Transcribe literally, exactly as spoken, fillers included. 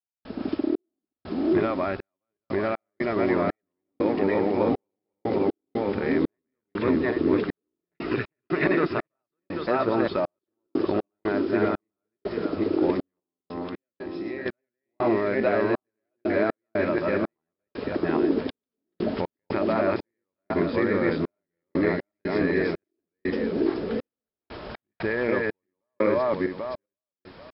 Mira, vaya. Mira, mira, mira.